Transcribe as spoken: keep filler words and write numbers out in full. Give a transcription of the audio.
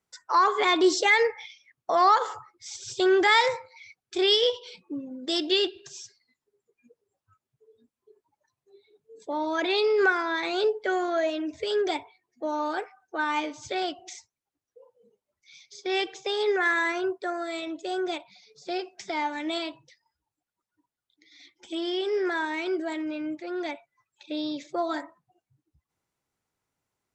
of addition of single three digits. Four in mind, two in finger. Four, five, six. Six in mind, two in finger. Six, seven, eight. Three in mind, one in finger. Three, four.